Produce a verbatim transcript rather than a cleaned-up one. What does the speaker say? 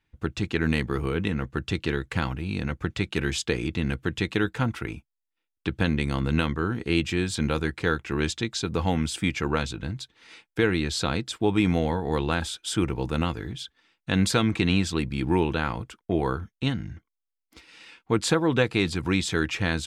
particular neighborhood, in a particular county, in a particular state, in a particular country, depending on the number, ages, and other characteristics of the home's future residents. Various sites will be more or less suitable than others, and some can easily be ruled out or in. What several decades of research has